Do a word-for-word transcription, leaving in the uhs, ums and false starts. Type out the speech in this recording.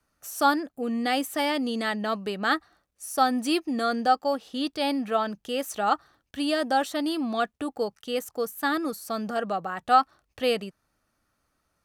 सन् उन्नाइस सय निनानब्बेमा Sanjeev नन्दको hit and run case र प्रियदर्शनी मट्टूको केसको सानो सन्दर्भबाट प्रेरित।